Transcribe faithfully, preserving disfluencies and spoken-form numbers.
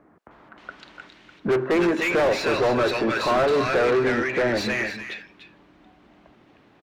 The thing the itself thing is almost, almost entirely buried in sand. sand.